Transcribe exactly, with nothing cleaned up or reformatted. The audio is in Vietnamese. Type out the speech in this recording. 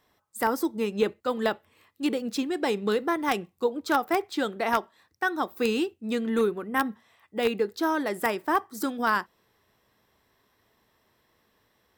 Giáo dục nghề nghiệp công lập, Nghị định chín mươi bảy mới ban hành cũng cho phép trường đại học tăng học phí nhưng lùi một năm. Đây được cho là giải pháp dung hòa